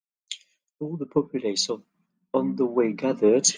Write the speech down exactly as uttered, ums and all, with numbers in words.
All the populace of on the way gathered.